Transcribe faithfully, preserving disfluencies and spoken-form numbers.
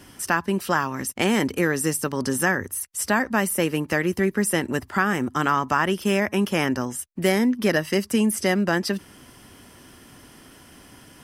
stopping flowers, and irresistible desserts. Start by saving thirty-three percent with Prime on all body care and candles. Then get a fifteen stem bunch of